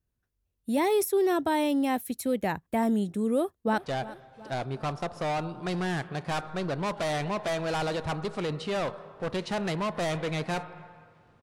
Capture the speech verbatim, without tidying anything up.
Ya yi suna bayan ya fito da Dami Duro ว่าจะมีความซับซ้อนไม่มากนะครับไม่เหมือนหม้อแปลงหม้อแปลงเวลาเราจะทำ differential protection ในหม้อแปลงเป็นไงครับ